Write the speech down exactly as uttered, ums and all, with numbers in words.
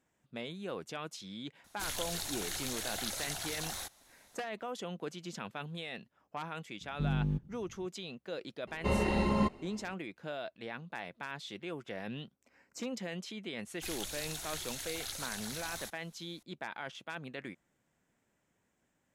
没有交集，罢工也进入到第三天。在高雄国际机场方面，华航取消了入出境各一个班次，影响旅客两百八十六人。清晨七点四十五分，高雄飞马尼拉的班机一百二十八名的旅